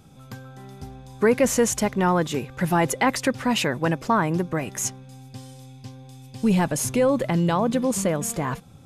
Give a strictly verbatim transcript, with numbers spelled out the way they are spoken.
Brake Assist technology provides extra pressure when applying the brakes. We have a skilled and knowledgeable sales staff